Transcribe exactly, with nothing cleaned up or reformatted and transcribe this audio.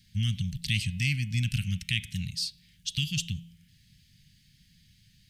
μάτων που τρέχει ο Ντέιβιντ είναι πραγματικά εκτενής. Στόχος του: